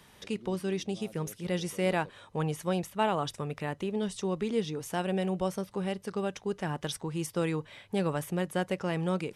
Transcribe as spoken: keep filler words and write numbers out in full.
pozorišnih i filmskih režisera. On je svojim stvaralaštvom i kreativnošću obilježio savremenu bosansko-hercegovačku teatarsku historiju. Njegova smrt zatekla je mnoge